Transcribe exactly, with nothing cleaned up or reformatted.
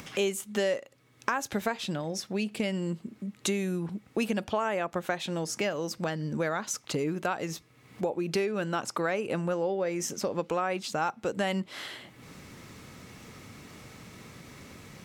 is that as professionals, we can do we can apply our professional skills when we're asked to. That is what we do, and that's great, and we'll always sort of oblige that. But then